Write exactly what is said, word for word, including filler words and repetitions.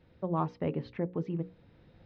The Las Vegas Strip was even